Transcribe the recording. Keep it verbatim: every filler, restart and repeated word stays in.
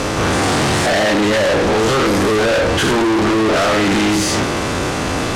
and yeah, also included two blue L E Ds